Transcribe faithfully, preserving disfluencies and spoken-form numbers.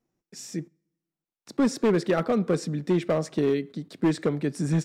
c'est, c'est pas si pire parce qu'il y a encore une possibilité, je pense, que, qu'il puisse, comme que tu disais,